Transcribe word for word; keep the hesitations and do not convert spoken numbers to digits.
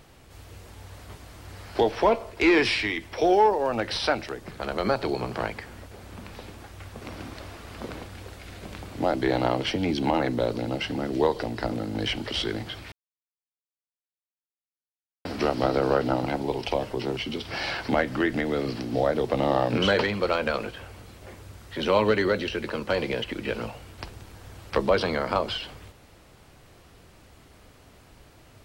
Well, what is she, poor or an eccentric? I never met the woman, Frank. Might be an out. If she needs money badly enough, she might welcome condemnation proceedings. I'll drop by there right now and have a little talk with her. She just might greet me with wide open arms. Maybe, but I doubt it. She's already registered a complaint against you, General, for buzzing her house.